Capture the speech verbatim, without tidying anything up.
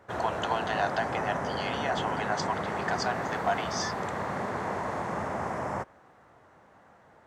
El control del ataque de artillería sobre las fortificaciones de París.